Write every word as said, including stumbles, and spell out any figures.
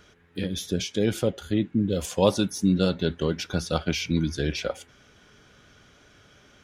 Er ist der stellvertretender Vorsitzender der Deutsch-Kasachischen Gesellschaft.